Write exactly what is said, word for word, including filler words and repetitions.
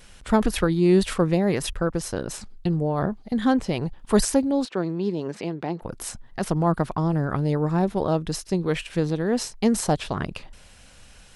Trumpets were used for various purposes, in war, in hunting, for signals during meetings and banquets, as a mark of honor on the arrival of distinguished visitors, and such like.